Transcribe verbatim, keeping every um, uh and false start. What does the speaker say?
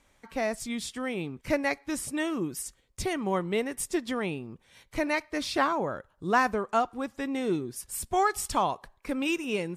Podcast you stream. Connect the snooze. ten more minutes to dream. Connect the shower. Lather up with the news. Sports talk. Comedians